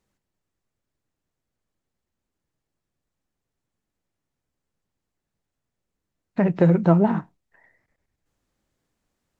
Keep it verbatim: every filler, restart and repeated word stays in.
Tớ, đó là